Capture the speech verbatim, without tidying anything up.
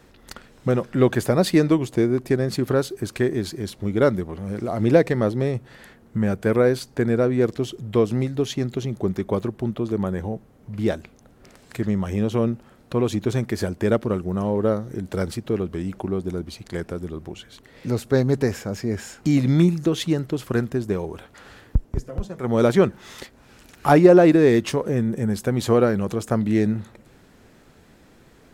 Bueno, lo que están haciendo, que ustedes tienen cifras, es que es, es muy grande. A mí la que más me, me aterra es tener abiertos dos mil doscientos cincuenta y cuatro puntos de manejo vial, que me imagino son todos los sitios en que se altera por alguna obra el tránsito de los vehículos, de las bicicletas, de los buses. Los P M Ts, así es. Y mil doscientos frentes de obra. Estamos en remodelación. Hay al aire, de hecho, en, en esta emisora, en otras también,